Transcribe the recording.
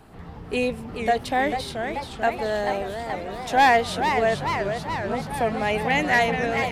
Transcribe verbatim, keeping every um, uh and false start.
If the charge of the trash would for my rent, I will